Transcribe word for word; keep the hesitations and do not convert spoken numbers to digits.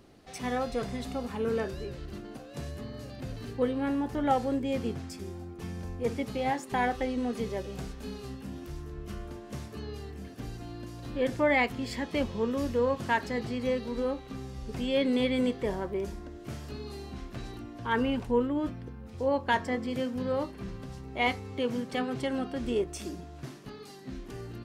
ছাড়াও যথেষ্ট ভালো লাগবে। পরিমাণ মতো লবণ দিয়ে দিচ্ছি, এতে পেঁয়াজ তাড়াতাড়ি মজে যাবে। এরপর একই সাথে হলুদ ও কাঁচা জিরে গুঁড়ো দিয়ে নেড়ে নিতে হবে। আমি হলুদ ও কাঁচা জিরে গুঁড়ো এক টেবিল চামচের মতো দিয়েছি।